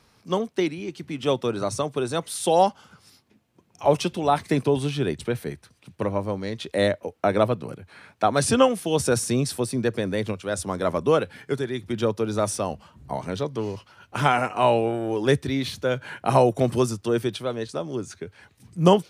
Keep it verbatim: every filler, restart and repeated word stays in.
não teria que pedir autorização, por exemplo, só ao titular que tem todos os direitos, perfeito, que provavelmente é a gravadora. Tá? Mas se não fosse assim, se fosse independente, não tivesse uma gravadora, eu teria que pedir autorização ao arranjador, ao letrista, ao compositor efetivamente da música. Não,